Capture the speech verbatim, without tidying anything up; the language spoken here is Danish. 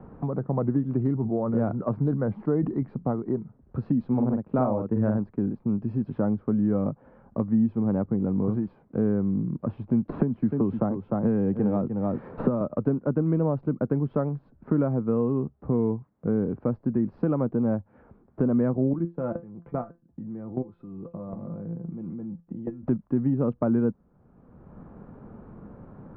Der kommer det virkelig det hele på bordene, ja. Og sådan lidt mere straight, ikke så pakket ind. Præcis, som om han er klar over det her, han skal sådan det sidste chance for lige at, at vise, hvem han er på en eller anden måde. Præcis. Øhm, og jeg synes, det er en sindssygt fed sang, sang øh, generelt. Øh, generelt. Så, og, den, og den minder mig også lidt, at den kunne sagtens føler at have været på øh, første del, selvom at den er, den er mere rolig, så er den klart i den mere rå side. Og, øh, men men igen, det, det viser også bare lidt, at